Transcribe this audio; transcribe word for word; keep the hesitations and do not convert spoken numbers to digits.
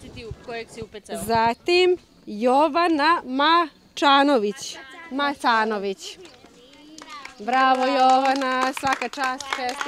Kojeg si upecao? Zatim Jovana Mačanović. Macanović. Bravo Jovana, svaka čast.